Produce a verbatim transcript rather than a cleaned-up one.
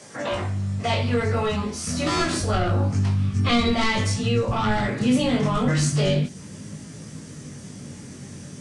that you are going super slow and that you are using a longer stick.